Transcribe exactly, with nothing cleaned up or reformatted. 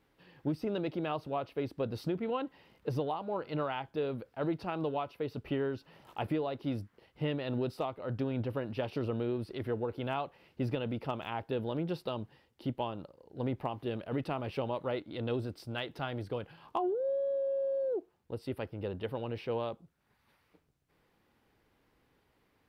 We've seen the Mickey Mouse watch face, but the Snoopy one is a lot more interactive. Every time the watch face appears, I feel like he's him and Woodstock are doing different gestures or moves. If you're working out, he's going to become active. Let me just um keep on, let me prompt him. Every time I show him up, right, he knows it's nighttime. He's going, oh, let's see if I can get a different one to show up.